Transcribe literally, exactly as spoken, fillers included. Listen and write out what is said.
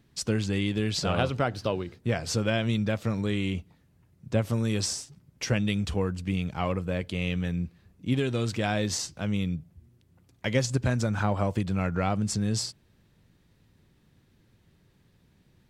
It's Thursday either, so no, it hasn't practiced all week. Yeah, so that I mean definitely, definitely is trending towards being out of that game. And either of those guys, I mean, I guess it depends on how healthy Denard Robinson is.